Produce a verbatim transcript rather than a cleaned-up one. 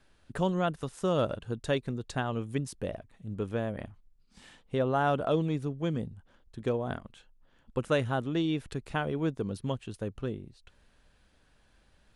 Conrad the Third had taken the town of Winsberg in Bavaria. He allowed only the women to go out, but they had leave to carry with them as much as they pleased.